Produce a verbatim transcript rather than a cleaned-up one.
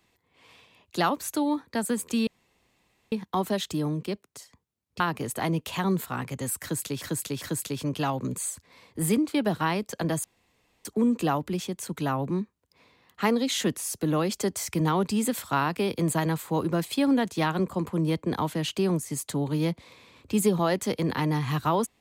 Glaubst du, dass es die Auferstehung gibt? Die Frage ist eine Kernfrage des christlich-christlich-christlichen Glaubens. Sind wir bereit, an das Unglaubliche zu glauben? Heinrich Schütz beleuchtet genau diese Frage in seiner vor über vierhundert Jahren komponierten Auferstehungshistorie, die Sie heute in einer herausragenden